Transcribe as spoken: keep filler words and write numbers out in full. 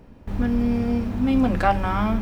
มันไม่เหมือนกันนะ